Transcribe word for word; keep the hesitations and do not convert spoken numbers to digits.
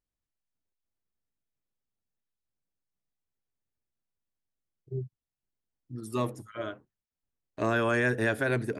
بالظبط. ف- ايوه، هي هي فعلا بتبقى